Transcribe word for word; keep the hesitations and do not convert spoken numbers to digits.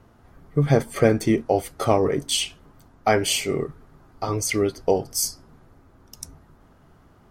"You have plenty of courage, I'm sure," answered Oates.